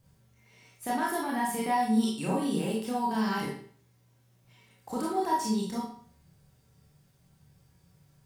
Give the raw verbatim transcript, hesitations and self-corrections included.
さまざまな世代に良い影響がある。子どもたちにとって